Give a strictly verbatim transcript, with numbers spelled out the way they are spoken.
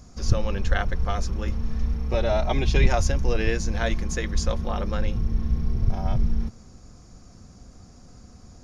to someone in traffic possibly. But uh, I'm going to show you how simple it is and how you can save yourself a lot of money. Um,